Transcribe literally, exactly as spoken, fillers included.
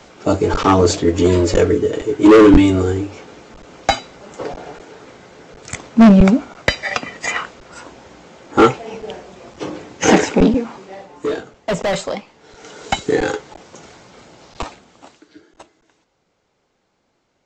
fucking Hollister jeans every day. You know what I mean? Like, when you, huh? That's for you. Yeah. Especially. Yeah.